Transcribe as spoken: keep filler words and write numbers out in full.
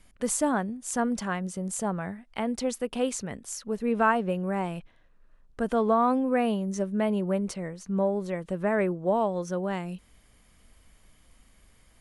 The sun, sometimes in summer, enters the casements with reviving ray, but the long rains of many winters moulder the very walls away.